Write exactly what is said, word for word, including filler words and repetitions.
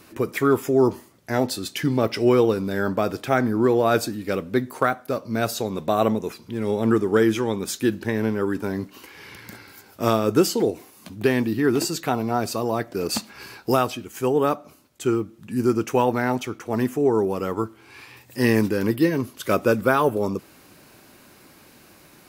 put three or four ounces too much oil in there, and by the time you realize it, you got a big crapped up mess on the bottom of the, you know, under the razor, on the skid pan and everything. Uh, this little dandy here, this is kind of nice. I like this. Allows you to fill it up to either the twelve ounce or twenty-four or whatever. And then again, it's got that valve on the